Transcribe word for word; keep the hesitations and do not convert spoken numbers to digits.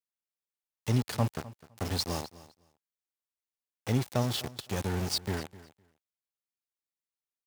any comfort from his love, any fellowship together in the Spirit,